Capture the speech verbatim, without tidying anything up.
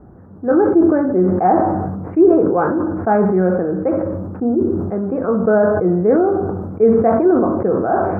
Number sequence is S three eight one five zero seven six P and date of birth is zero is second of October